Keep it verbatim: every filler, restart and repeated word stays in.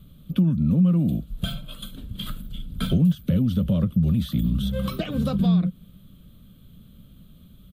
Títol número u. Uns peus de porc boníssims. Peus de porc!